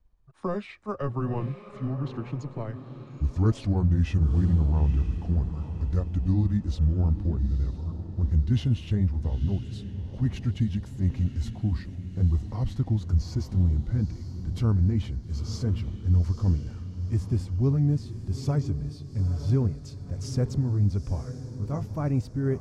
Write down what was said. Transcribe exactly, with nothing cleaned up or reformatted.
Fresh for everyone. Fuel restrictions apply. The threats to our nation are waiting around every corner. Adaptability is more important than ever. When conditions change without notice, quick strategic thinking is crucial. And with obstacles consistently impending, determination is essential in overcoming them. It's this willingness, decisiveness, and resilience that sets Marines apart. With our fighting spirit